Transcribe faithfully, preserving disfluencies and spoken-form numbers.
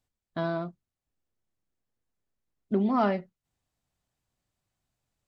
Ờ, đúng rồi.